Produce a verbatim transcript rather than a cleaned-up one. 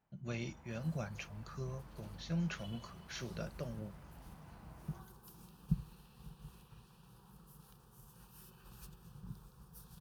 为圆管虫科拱胸虫属的动物。